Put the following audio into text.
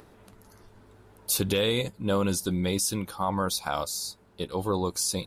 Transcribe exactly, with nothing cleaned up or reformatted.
Today known as the Mason Commerce House, it overlooks Saint